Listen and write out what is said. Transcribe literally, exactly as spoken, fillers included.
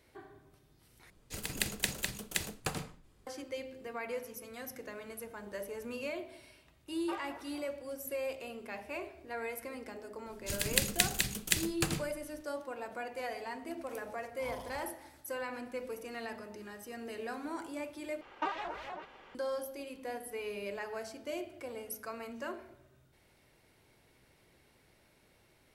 Tape de varios diseños, que también es de Fantasías Miguel, y aquí le puse encaje. La verdad es que me encantó cómo quedó esto. Y pues eso es todo por la parte de adelante. Por la parte de atrás solamente pues tiene la continuación del lomo, y aquí le puse dos tiritas de la washi tape que les comento.